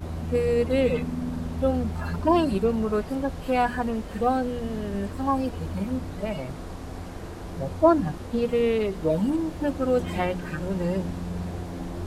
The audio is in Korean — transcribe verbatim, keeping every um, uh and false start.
그를 좀 과거의 이름으로 생각해야 하는 그런 상황이 되긴 했는데 어떤 악기를 연인색으로 잘 다루는